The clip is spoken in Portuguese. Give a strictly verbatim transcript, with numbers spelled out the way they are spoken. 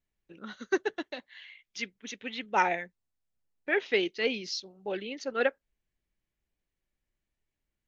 De, tipo de bar. Perfeito, é isso. Um bolinho de cenoura